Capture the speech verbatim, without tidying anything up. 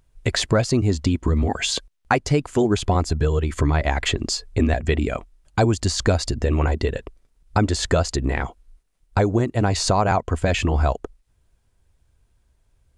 expressing his deep remorse. I take full responsibility for my actions in that video. I was disgusted then when I did it. I'm disgusted now. I went and I sought out professional help.